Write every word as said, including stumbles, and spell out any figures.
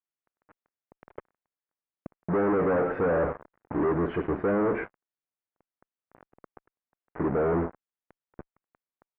Bone about uh, maybe a chicken sandwich for the bone.